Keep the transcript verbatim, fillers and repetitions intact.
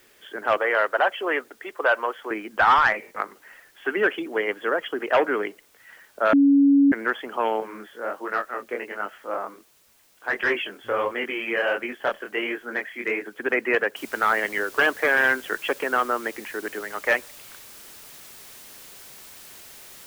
and how they are. But actually, the people that mostly die from severe heat waves are actually the elderly uh, in nursing homes uh, who aren't, aren't getting enough um, hydration. So maybe uh, these types of days, in the next few days, it's a good idea to keep an eye on your grandparents or check in on them, making sure they're doing okay.